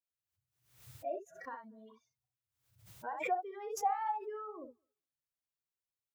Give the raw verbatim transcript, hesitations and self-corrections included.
É isso, cara, mas eu acho que eu fiz um ensaio.